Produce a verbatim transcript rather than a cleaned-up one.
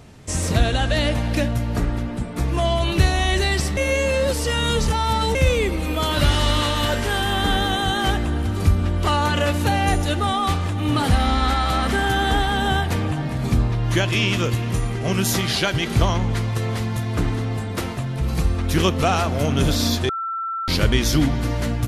Seul avec mon désespoir, je malade, parfaitement malade. Tu arrives, on ne sait jamais quand. Tu repars, on ne sait jamais où.